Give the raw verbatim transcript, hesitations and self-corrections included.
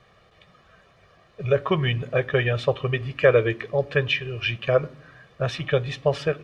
La commune accueille un centre médical avec antenne chirurgicale ainsi qu'un dispensaire